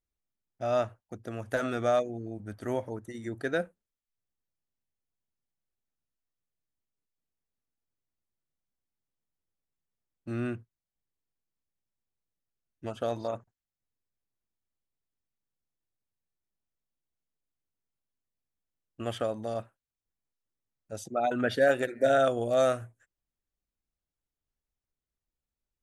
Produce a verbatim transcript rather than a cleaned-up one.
اه كنت مهتم بقى وبتروح وتيجي وكده. امم. ما شاء الله. ما شاء الله. بس مع المشاغل بقى واه.